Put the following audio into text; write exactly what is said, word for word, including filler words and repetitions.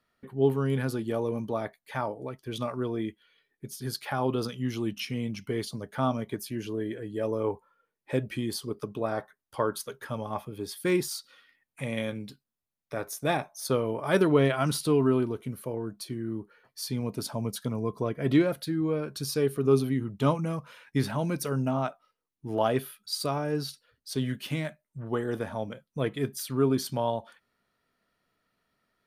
Wolverine has a yellow and black cowl. Like there's not really, it's his cowl doesn't usually change based on the comic. It's usually a yellow headpiece with the black parts that come off of his face. And that's that. So either way, I'm still really looking forward to seeing what this helmet's going to look like. I do have to uh, to say, for those of you who don't know, these helmets are not life-sized, so you can't wear the helmet. Like, it's really small.